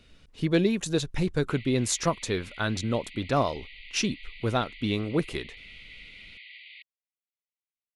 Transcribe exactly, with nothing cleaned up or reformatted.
He believed that a paper could be instructive and not be dull, cheap without being wicked.